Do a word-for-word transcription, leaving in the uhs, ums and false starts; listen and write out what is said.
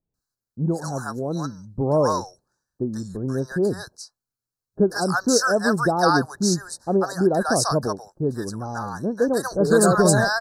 You don't, you don't have, have one, one bro that you bring, bring your kids. kids. Because I'm, I'm sure every, every guy would choose. I mean, I mean dude, I, saw I saw a couple, couple kids that were nine. They, they don't, they don't, they don't